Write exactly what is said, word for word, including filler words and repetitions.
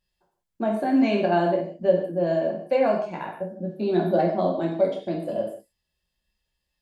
My son named uh, the, the the feral cat, the, the female, who I call my porch princess.